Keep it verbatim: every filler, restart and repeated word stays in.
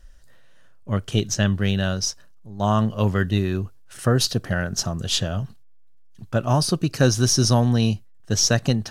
or Kate Zambrino's long overdue first appearance on the show, but also because this is only the second